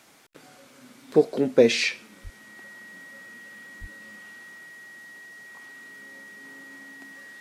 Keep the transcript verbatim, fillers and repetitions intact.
Pour qu'on pêche.